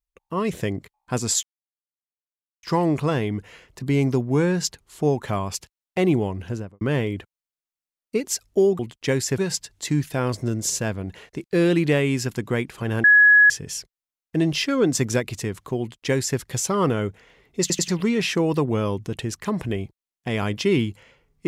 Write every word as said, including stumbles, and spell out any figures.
I think, has a strong claim to being the worst forecast anyone has ever made. It's August Joseph two thousand seven, the early days of the great financial crisis. An insurance executive called Joseph Cassano is to reassure the world that his company, A I G,